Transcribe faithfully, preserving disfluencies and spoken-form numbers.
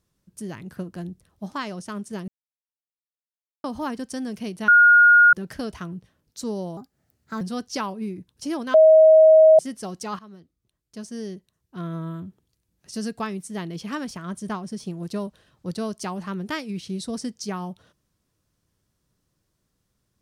自然课，跟我后来有上自然课，我后来就真的可以在的课堂做好做教育。其实我那是只有教他们就是嗯，就是关于自然的一些他们想要知道的事情，我就我就教他们。但与其说是教，